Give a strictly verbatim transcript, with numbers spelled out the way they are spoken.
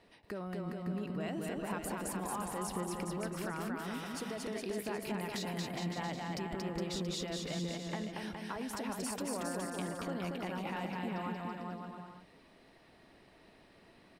go and, go and meet with, with, or perhaps have a small office where we can work from, so that there is that connection and that deeper relationship. And, and, and I used to have a store in a clinic, and I had, you know,